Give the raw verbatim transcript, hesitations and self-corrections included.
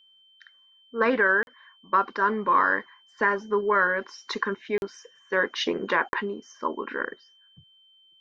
Later, Bob Dunbar says the words to confuse searching Japanese soldiers.